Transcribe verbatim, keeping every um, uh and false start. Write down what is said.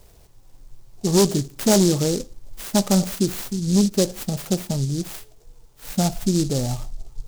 Rue de Pierre Luret, cinquante-six mille quatre cent soixante-dix Saint-Philibert